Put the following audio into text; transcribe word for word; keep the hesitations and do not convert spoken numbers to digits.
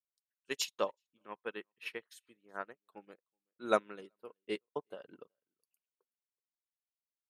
Recitò in opere shakespeariane come "L'Amleto" e "Otello".